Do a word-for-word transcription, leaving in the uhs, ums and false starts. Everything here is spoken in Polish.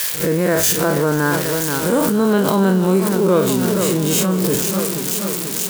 Premiera przypadła na rok nomen omen moich urodzin, osiemdziesiąty.